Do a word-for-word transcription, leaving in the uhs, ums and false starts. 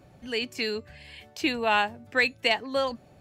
to to uh, break that little